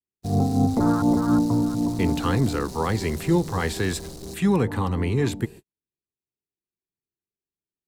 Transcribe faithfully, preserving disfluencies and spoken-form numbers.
In times of rising fuel prices, fuel economy is